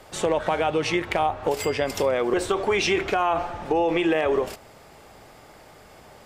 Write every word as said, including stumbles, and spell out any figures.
Questo l'ho pagato circa ottocento euro. Questo qui circa boh, mille euro.